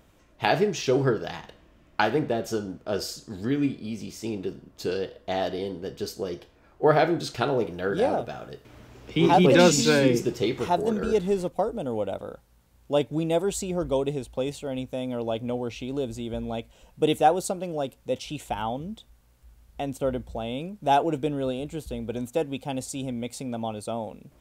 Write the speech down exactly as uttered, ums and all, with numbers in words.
Have him show her that. I think that's a, a really easy scene to, to add in that just like, or have him just kind of like nerd yeah. out about it. He, he like, does say, the tape recorder. Have them be at his apartment or whatever. Like, we never see her go to his place or anything, or like know where she lives even. Like, but if that was something like that she found and started playing, that would have been really interesting. But instead we kind of see him mixing them on his own.